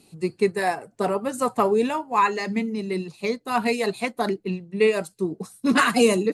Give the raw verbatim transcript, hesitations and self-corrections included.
دي كده ترابيزة طويلة وعلى مني للحيطة، هي الحيطة البلاير اتنين معايا اللي